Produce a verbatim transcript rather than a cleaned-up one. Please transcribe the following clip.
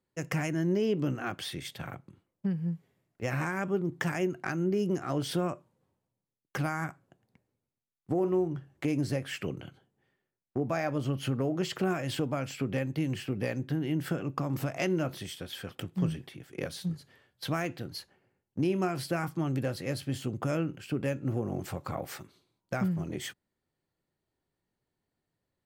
wir keine Nebenabsicht haben. Mhm. Wir haben kein Anliegen außer, klar, Wohnung gegen sechs Stunden. Wobei aber soziologisch klar ist, sobald Studentinnen und Studenten in Viertel kommen, verändert sich das Viertel positiv, erstens. Zweitens, niemals darf man wie das Erzbistum Köln Studentenwohnungen verkaufen. Darf mhm. man nicht.